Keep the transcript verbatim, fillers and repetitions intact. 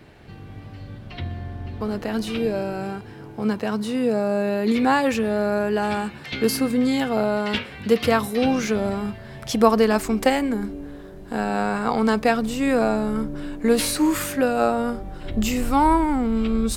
On a perdu, euh, on a perdu euh, l'image, euh, la, le souvenir euh, des pierres rouges euh, qui bordaient la fontaine. Euh, on a perdu euh, le souffle euh, du vent. On,